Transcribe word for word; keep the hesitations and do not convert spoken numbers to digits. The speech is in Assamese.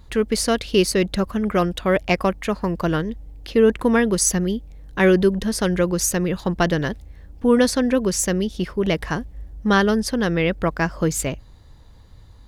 মৃত্যুৰ পিছত সেই চৈধ্যখন গ্ৰন্থৰ একত্ৰ সংকলন ক্ষীৰোদকুমাৰ গোস্বামী আৰু দুগ্ধচন্দ্ৰ গোস্বামীৰ সম্পাদনাত পূৰ্ণচন্দ্ৰ গোস্বামী শিশু লেখা মালঞ্চ নামেৰে প্ৰকাশ হৈছে।